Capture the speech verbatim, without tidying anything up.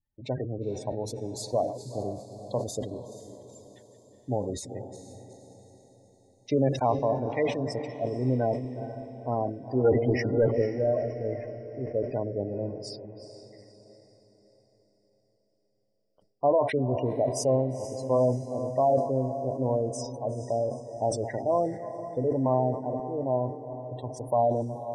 Jack inhibitors have also been described, including tofacitinib more recently. T N F alpha medications such as adalimumab um, theoretically should work very well as they break down the granulomas. Other options include glycerine, cyclosporin, azathioprine, retinoids, azotretinoin, thalidomide, allopurinol, etoxaphylline,